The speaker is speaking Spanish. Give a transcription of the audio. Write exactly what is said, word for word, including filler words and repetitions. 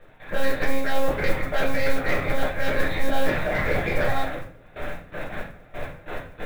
Está determinado principalmente en las grandes ciudades asiáticas.